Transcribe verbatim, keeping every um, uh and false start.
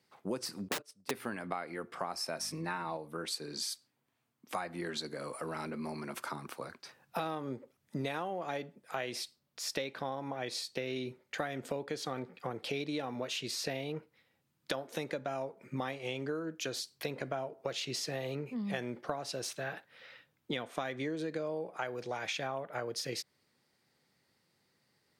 What's what's different about your process now versus five years ago around a moment of conflict? Um, now I I stay calm. I stay try and focus on on Katie, on what she's saying. Don't think about my anger. Just think about what she's saying mm-hmm. and process that. You know, five years ago, I would lash out. I would say